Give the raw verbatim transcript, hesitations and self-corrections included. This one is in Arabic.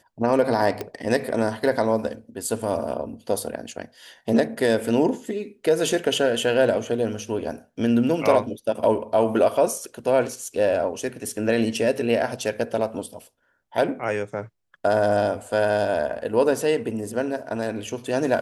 انا هقول لك على حاجه هناك. انا هحكي لك على الوضع بصفه مختصره يعني شويه. هناك في نور في كذا شركه شا- شغاله او شايله المشروع، يعني من ضمنهم طلعت اه. مصطفى، او او بالاخص قطاع الاس- او شركه اسكندريه للانشاءات اللي هي احد شركات طلعت مصطفى. حلو. ايوه فاهم. آه فالوضع سيء بالنسبه لنا، انا اللي شفته يعني. لا،